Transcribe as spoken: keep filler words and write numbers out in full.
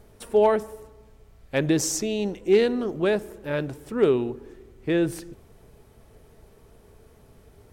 forth and is seen in, with, and through his